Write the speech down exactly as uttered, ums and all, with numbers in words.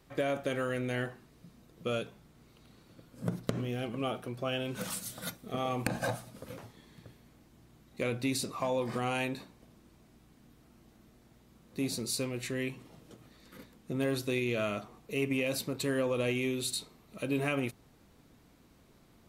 that that are in there, but I mean, I'm not complaining. Um, got a decent hollow grind, decent symmetry, and there's the uh, A B S material that I used. I didn't have any